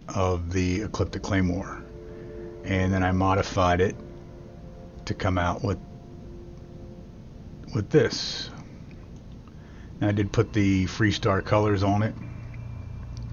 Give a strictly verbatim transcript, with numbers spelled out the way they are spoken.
of the Ecliptic Claymore, and then I modified it to come out with with this. Now I did put the Freestar colors on it,